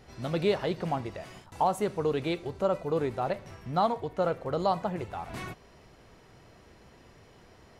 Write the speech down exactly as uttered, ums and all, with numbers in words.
ನಮಗೆ ಹೈಕಮಾಂಡ್ ಇದೆ, ಆಸೆ ಪಡೋರಿಗೆ ಉತ್ತರ ಕೊಡೋರಿದ್ದಾರೆ, ನಾನು ಉತ್ತರ ಕೊಡಲ್ಲ ಅಂತ ಹೇಳಿದ್ದಾರೆ.